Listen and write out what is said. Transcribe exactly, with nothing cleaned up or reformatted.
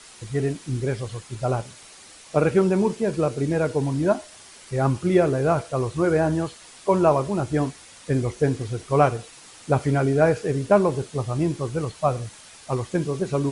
requieren ingresos hospitalarios. La región de Murcia es la primera comunidad que amplía la edad hasta los nueve años con la vacunación en los centros escolares. La finalidad es evitar los desplazamientos de los padres a los centros de salud